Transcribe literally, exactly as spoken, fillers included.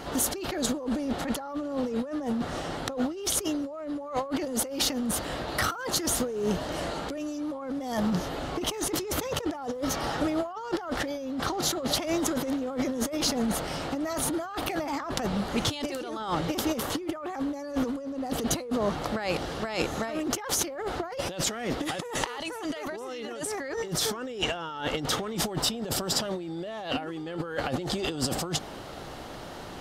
the speakers will be predominantly women, but we see more and more organizations consciously bringing more men. Because if you think about it, I mean, we're all about creating cultural change within the organizations, and that's not going to happen. We can't do it you, alone. If, if you don't have men and the women at the table. Right, right, right. I mean, Jeff's here, right? That's right. Adding some diversity well, you know, to this group. It's funny, uh, in twenty fourteen, the first time we met, I remember, I think you, it was the first